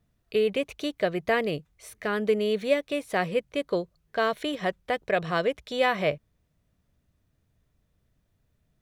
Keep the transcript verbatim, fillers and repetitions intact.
Edith की कविता ने, स्कांदिनेविया के साहित्य को, काफ़ी हद तक प्रभावित किया है